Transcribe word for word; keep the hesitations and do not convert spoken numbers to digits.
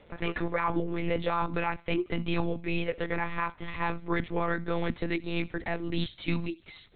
I think Corral will win the job, but I think the deal will be that they're going to have to have Bridgewater go into the game for at least two weeks.